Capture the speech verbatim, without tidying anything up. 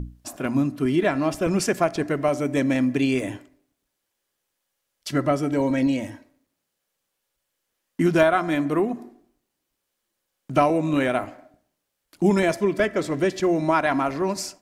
Strământuirea noastră nu se face pe bază de membrie, ci pe bază de omenie. Iuda era membru, dar om nu era. Unul i-a spus, tai că să vezi ce om mare am ajuns,